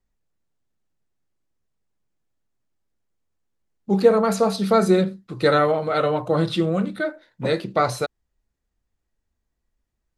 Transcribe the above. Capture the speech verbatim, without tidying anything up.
Porque era mais fácil de fazer, porque era uma, era uma corrente única, né, que passa